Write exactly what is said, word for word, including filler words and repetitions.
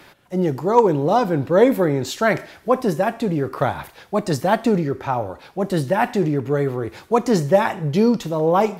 and you grow in love and bravery and strength, what does that do to your craft? What does that do to your power? What does that do to your bravery? What does that do to the light